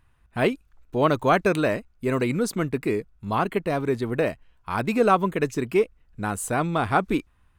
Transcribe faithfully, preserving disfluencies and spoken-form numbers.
ஐ! போன குவார்ட்டர்ல என்னோட இன்வெஸ்ட்மென்டுக்கு மார்க்கெட் ஆவரேஜ விட அதிக லாபம் கிடைச்சிருக்கே, நான் செம்ம ஹாப்பி.